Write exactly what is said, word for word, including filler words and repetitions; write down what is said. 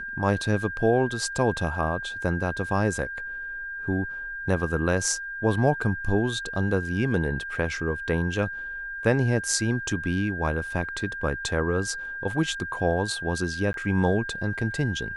might have appalled a stouter heart than that of Isaac, who, nevertheless, was more composed under the imminent pressure of danger than he had seemed to be while affected by terrors of which the cause was as yet remote and contingent.